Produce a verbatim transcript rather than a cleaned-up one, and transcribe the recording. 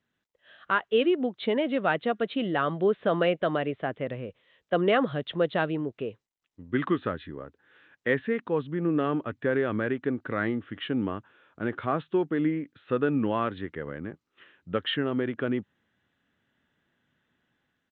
આ એવી બુક છે ને જે વાંચ્યા પછી લાંબો સમય તમારી સાથે રહે, તમને આમ હચમચાવી મૂકે. બિલકુલ સાચી વાત. એસ એ કોસ્બીનું નામ અત્યારે અમેરિકન ક્રાઇમ ફિક્શનમાં અને ખાસ તો પેલી સદન નોઆર જે કહેવાય ને, દક્ષિણ અમેરિકાની